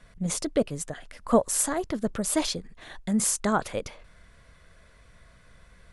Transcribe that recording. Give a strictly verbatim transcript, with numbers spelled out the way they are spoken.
Mister Bickersdyke caught sight of the procession and started.